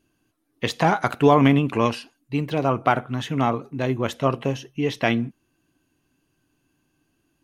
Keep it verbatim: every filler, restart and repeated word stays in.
Està actualment inclòs dintre del Parc Nacional d'Aigüestortes i Estany.